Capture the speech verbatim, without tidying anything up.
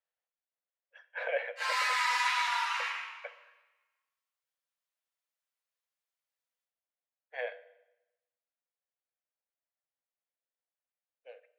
ええ。うん。